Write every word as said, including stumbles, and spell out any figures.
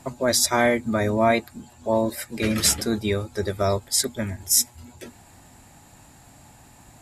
Corp was hired by White Wolf Game Studio to develop supplements.